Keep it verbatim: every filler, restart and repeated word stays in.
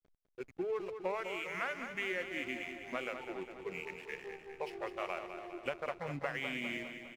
تقول قل من بيده ملكوت كل شيء. اصحوا ترى لا تروحون بعيد،